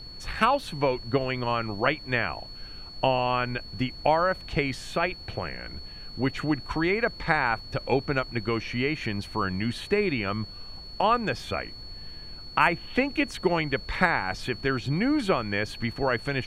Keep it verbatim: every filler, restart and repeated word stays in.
House vote going on right now on the R F K site plan, which would create a path to open up negotiations for a new stadium on the site. I think it's going to pass. If there's news on this before I finish